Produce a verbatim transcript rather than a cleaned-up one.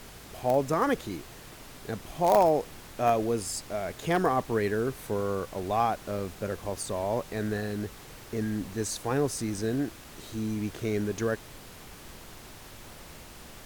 Paul Donachie. Now, Paul uh, was a camera operator for a lot of Better Call Saul, and then in this final season, he became the direct